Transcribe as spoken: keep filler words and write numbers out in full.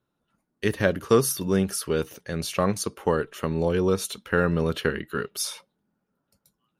It had close links with and strong support from loyalist paramilitary groups.